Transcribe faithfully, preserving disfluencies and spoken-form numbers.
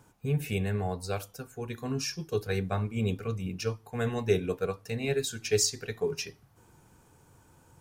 Infine Mozart fu riconosciuto tra i bambini prodigio come modello per ottenere successi precoci.